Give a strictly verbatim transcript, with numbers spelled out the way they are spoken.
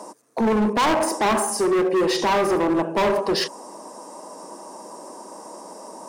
Cun paucs pass sun jeu pia staus avon la porta